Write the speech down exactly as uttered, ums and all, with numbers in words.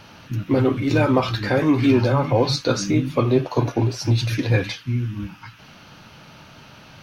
Manuela macht keinen Hehl daraus, dass sie von dem Kompromiss nicht viel hält.